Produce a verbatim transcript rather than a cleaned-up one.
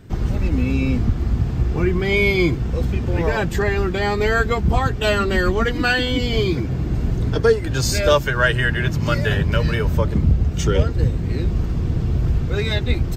What do you mean? What do you mean? Those people they got a trailer down there. Go park down there. What do you mean? I bet you could just yeah. stuff it right here, dude. It's Monday. Yeah, Nobody dude. will fucking trip. Monday, dude. What are they gonna do?